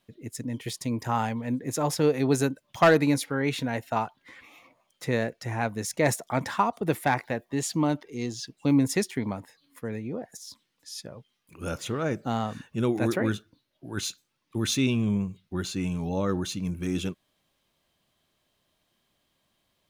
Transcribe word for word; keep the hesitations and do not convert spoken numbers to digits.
It's an interesting time, and it's also it was a part of the inspiration I thought to to have this guest. On top of the fact that this month is Women's History Month for the U S, so that's right. Um, you know, that's we're, right. we're we're we're seeing we're seeing war, we're seeing invasion